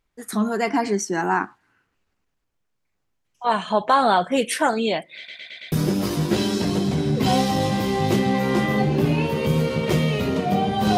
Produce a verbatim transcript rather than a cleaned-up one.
从头再开始学了。哇，好棒啊！可以创业。